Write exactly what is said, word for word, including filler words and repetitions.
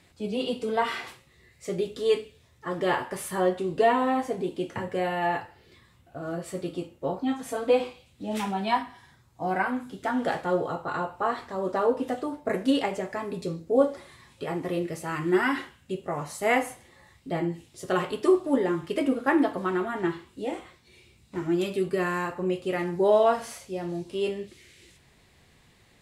Jadi itulah sedikit agak kesal juga, sedikit agak uh, sedikit pokoknya kesel deh. Ya namanya orang kita nggak tahu apa-apa, tahu-tahu kita tuh pergi aja kan, dijemput, dianterin ke sana, diproses, dan setelah itu pulang. Kita juga kan nggak kemana-mana, ya. Namanya juga pemikiran bos, ya mungkin